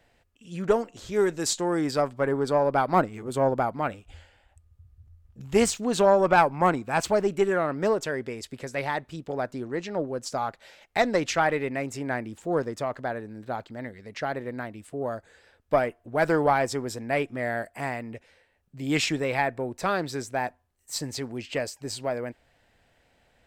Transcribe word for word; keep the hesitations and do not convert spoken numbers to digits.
you don't hear the stories of, but it was all about money. It was all about money. This was all about money. That's why they did it on a military base, because they had people at the original Woodstock, and they tried it in nineteen ninety-four. They talk about it in the documentary. They tried it in ninety-four, but weather-wise, it was a nightmare. And the issue they had both times is that since it was just, this is why they went,